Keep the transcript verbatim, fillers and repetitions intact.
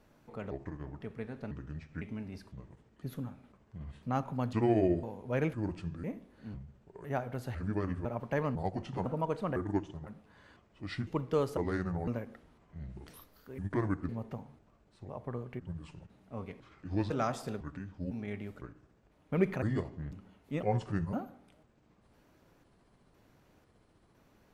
ఒక డాక్టర్ కాబట్టి ఎప్పుడైతే తన దగ్గర ట్రీట్మెంట్ తీసుకున్నారు తీసుకున్నాను నాకు మధ్యలో వైరల్ ఫీవర్ వచ్చింది yeah it was heavy viral fever ఆ టైం నాకు వచ్చింది మాకు వచ్చింది డాక్టర్ వచ్చాను so she put the saline and all that ఇంట్లో పెట్టి మొత్తం సో అప్పుడు ట్రీట్మెంట్ తీసుకున్నాం okay it was the last celebrity who made you cry maybe cry on screen